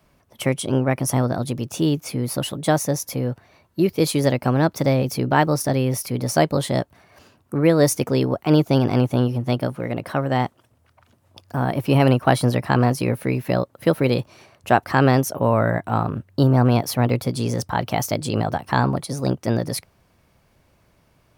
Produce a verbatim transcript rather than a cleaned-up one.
the church and reconcile with L G B T, to social justice, to youth issues that are coming up today, to Bible studies, to discipleship. Realistically, anything and anything you can think of, we're going to cover that. Uh, if you have any questions or comments, you're free. Feel, feel free to drop comments or um, email me at surrender to jesus podcast at gmail dot com, which is linked in the description.